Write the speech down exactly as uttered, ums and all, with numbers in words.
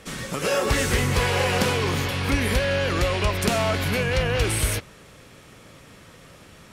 The weeping bull, the herald of darkness.